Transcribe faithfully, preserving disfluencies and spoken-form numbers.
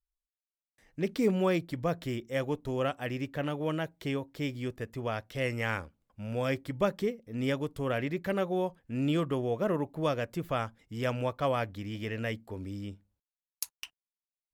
Nĩkĩ Mwai Kibaki egũtũra aririkanagwo na kĩo kĩgiĩ ũteti wa Kenya? Mwai Kibaki nĩ egũtũra aririkanagwo nĩ ũndũ wa ũgarũrũku wa gatiba ya mwaka wa ngiri igĩrĩ na ikũmi.